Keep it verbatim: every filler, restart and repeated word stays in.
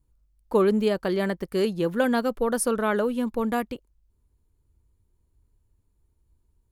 கொழுந்தியா கல்யாணத்துக்கு எவ்ளோ நகை போட சொல்றாளோ என் பொண்டாட்டி.